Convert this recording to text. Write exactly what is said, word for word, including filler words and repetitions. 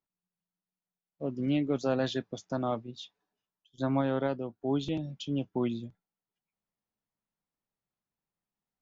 "Od niego zależy postanowić, czy za moją radą pójdzie, czy nie pójdzie."